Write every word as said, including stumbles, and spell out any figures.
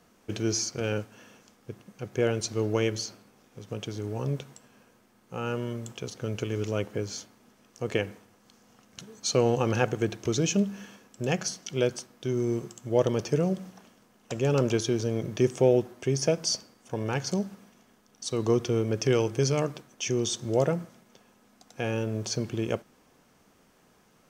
with this uh, appearance of the waves as much as you want. I'm just going to leave it like this. Okay, so I'm happy with the position. Next, let's do water material. Again, I'm just using default presets from Maxwell. So go to Material Wizard, choose water, and simply up